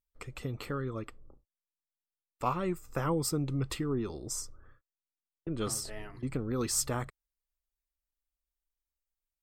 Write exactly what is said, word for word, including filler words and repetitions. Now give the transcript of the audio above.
can carry like five thousand materials. You can just, oh, damn. You can really stack.